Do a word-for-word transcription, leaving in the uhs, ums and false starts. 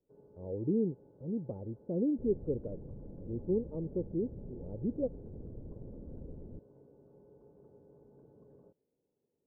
आवडीन आनी बारीकसाणीन केक करतात, देखून आमचो केक सुवादीक लागता.